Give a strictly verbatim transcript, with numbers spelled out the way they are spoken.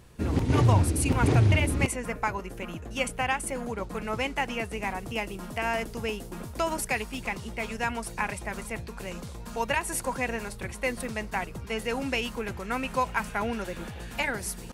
No, no dos, sino hasta tres meses de pago diferido. Y estarás seguro con noventa días de garantía limitada de tu vehículo. Todos califican y te ayudamos a restablecer tu crédito. Podrás escoger de nuestro extenso inventario, desde un vehículo económico hasta uno de lujo. Aerospeed.